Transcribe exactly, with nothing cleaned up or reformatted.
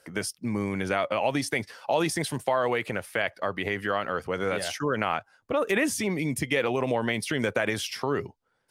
this moon is out. All these things, all these things from far away can affect our behavior on Earth, whether that's yeah. true or not. But it is seeming to get a little more mainstream that that is true.